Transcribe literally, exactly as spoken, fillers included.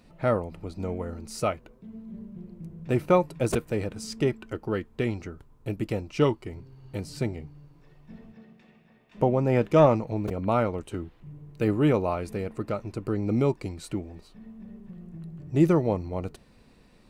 Harold was nowhere in sight. They felt as if they had escaped a great danger and began joking and singing. But when they had gone only a mile or two, they realized they had forgotten to bring the milking stools. Neither one wanted to